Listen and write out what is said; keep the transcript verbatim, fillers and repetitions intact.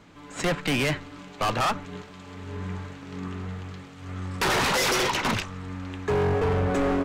ಸೇಫ್ಟಿಗೆ. Radha,